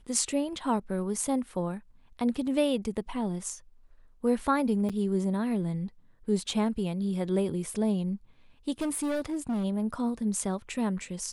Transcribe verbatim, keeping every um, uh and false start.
The strange harper was sent for and conveyed to the palace, where finding that he was in Ireland, whose champion he had lately slain, he concealed his name and called himself Tramtris.